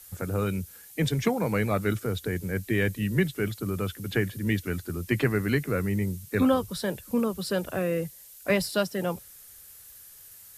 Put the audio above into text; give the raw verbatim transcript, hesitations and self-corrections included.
hvert fald havde en intention om at indrette velfærdsstaten, at det er de mindst velstillede, der skal betale til de mest velstillede. Det kan vel ikke være meningen? Eller? hundrede procent, hundrede procent. Og, og jeg synes også, det er enormt